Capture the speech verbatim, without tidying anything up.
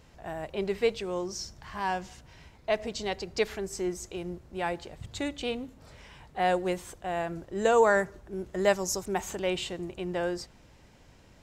uh, individuals have epigenetic differences in the I G F two gene uh, with um, lower levels of methylation in those